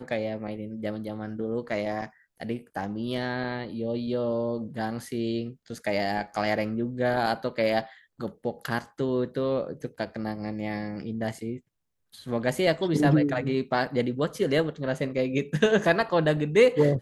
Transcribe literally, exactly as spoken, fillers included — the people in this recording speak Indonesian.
kayak mainin zaman-zaman dulu kayak tadi Tamiya, Yoyo, Gangsing, terus kayak kelereng juga atau kayak gepok kartu itu itu kenangan yang indah sih. Semoga sih aku bisa balik lagi Pak jadi bocil ya buat ngerasain kayak gitu. Karena kalau udah gede yeah.